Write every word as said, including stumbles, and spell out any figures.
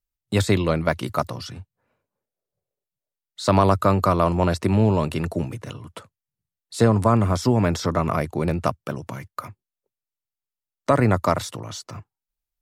ja silloin väki katosi. Samalla kankaalla on monesti muulloinkin kummitellut. Se on vanha Suomen sodan aikuinen tappelupaikka. Tarina Karstulasta.